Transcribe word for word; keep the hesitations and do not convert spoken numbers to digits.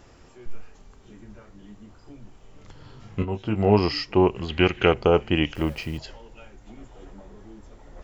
ну ты можешь что сберкота переключить